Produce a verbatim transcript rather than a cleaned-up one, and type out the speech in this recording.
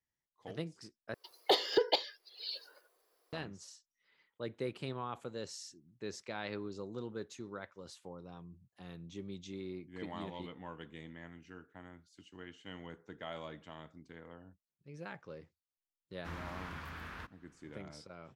Colts? I think uh, sense like they came off of this this guy who was a little bit too reckless for them, and Jimmy G. They could, want a little he, bit more of a game manager kind of situation with the guy like Jonathan Taylor. Exactly. Yeah, I could see that. I think so.